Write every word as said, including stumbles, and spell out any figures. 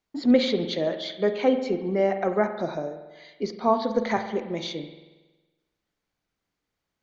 Mission Church, located near Arapahoe, is part of the Catholic Mission.